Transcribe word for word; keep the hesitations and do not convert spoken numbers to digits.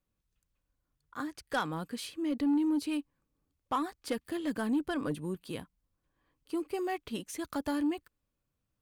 آج کاماکشی میڈم نے مجھے پانچ چکر لگانے پر مجبور کیا کیونکہ میں ٹھیک سے قطار میں